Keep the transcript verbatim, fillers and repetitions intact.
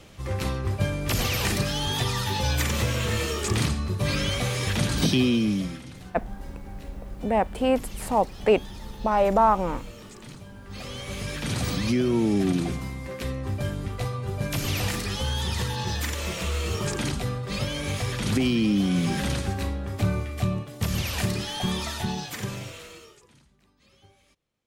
ที่แบบแบบที่สอบติดไปบ้างอ่ะยูบี